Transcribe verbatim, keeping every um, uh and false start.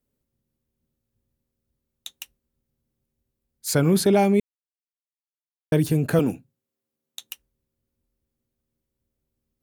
Sanusi Lami Sarkin Kano